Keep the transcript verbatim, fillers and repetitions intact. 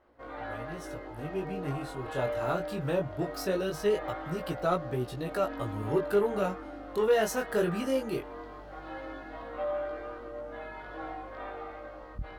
मैंने सपने में भी नहीं सोचा था कि मैं बुक सेलर से अपनी किताब बेचने का अनुरोध करूंगा तो वे ऐसा कर भी देंगे।